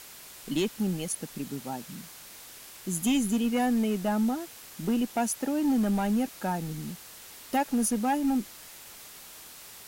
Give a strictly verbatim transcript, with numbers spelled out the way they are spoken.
летним местопребыванием. Здесь деревянные дома были построены на манер каменных, так называемым